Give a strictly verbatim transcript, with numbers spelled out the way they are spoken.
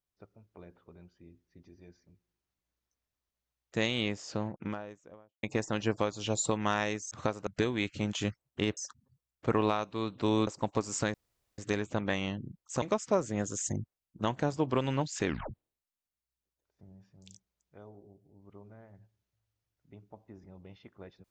Está completo, podemos se, se dizer assim. Tem isso, mas eu acho que em questão de voz eu já sou mais por causa da The Weeknd e pro lado do- das composições dele também. São gostosinhas, assim. Não que as do Bruno não sejam. Sim, sim. É, o, o Bruno é bem popzinho, bem chiclete.